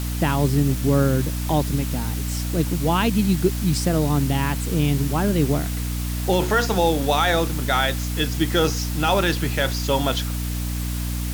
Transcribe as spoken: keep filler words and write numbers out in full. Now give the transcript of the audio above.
thousand word ultimate guides? Like, why did you you settle on that, and why do they work? Well, first of all, why ultimate guides? It's because nowadays we have so much